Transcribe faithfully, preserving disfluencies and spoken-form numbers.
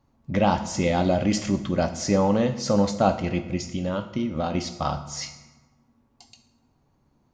Grazie alla ristrutturazione sono stati ripristinati vari spazi.